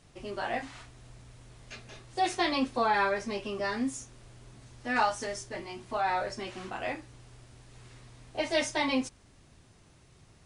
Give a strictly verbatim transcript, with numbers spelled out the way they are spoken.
Making butter. They're spending four hours making guns. They're also spending four hours making butter. If they're spending